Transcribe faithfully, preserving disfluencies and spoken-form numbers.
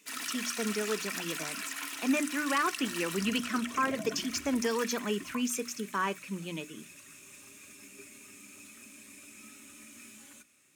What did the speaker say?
Teach Them Diligently events. And then throughout the year when you become part of the Teach Them Diligently three sixty-five community.